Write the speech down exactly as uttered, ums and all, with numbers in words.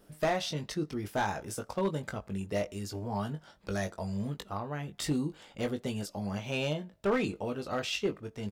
Fashion two three five is a clothing company that is one, black owned. All right. Two, everything is on hand. Three, orders are shipped within